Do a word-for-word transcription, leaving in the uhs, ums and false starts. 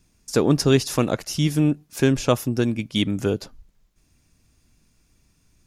dass der Unterricht von aktiven Filmschaffenden gegeben wird.